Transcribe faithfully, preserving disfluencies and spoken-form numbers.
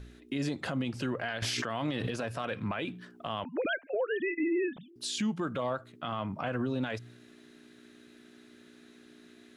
isn't coming through as strong as I thought it might. Um, super dark. Um, I had a really nice